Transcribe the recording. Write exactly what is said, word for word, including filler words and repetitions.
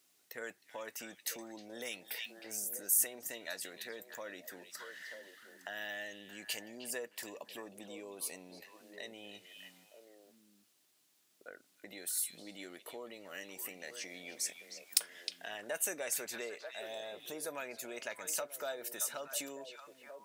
third party tool link. This is the same thing as your third party tool, and you can use it to upload videos in any videos, video recording, or anything that you're using. And that's it, guys, for today. Uh, please don't forget to rate, like, and subscribe if this helped you.